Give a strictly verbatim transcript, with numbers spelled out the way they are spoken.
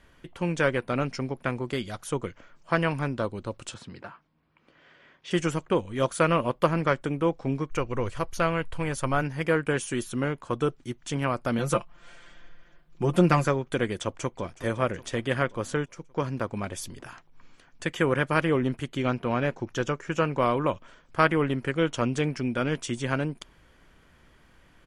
통제하겠다는 중국 당국의 약속을 환영한다고 덧붙였습니다. 시 주석도 역사는 어떠한 갈등도 궁극적으로 협상을 통해서만 해결될 수 있음을 거듭 입증해왔다면서 모든 당사국들에게 접촉과 대화를 재개할 것을 촉구한다고 말했습니다. 특히 올해 파리올림픽 기간 동안의 국제적 휴전과 아울러 파리올림픽을 전쟁 중단을 지지하는